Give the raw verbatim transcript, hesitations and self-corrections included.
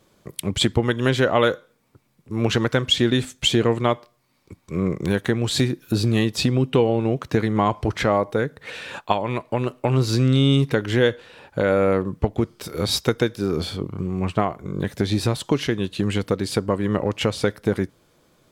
připomeňme, že ale můžeme ten příliv přirovnat jakémusi znějícímu tónu, který má počátek a on, on, on zní, takže pokud jste teď možná někteří zaskočeni tím, že tady se bavíme o čase, který